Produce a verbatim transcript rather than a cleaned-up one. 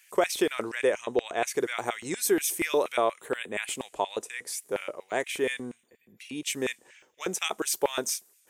question on Reddit Humble asking about how users feel about current national politics, the election, impeachment. One top response,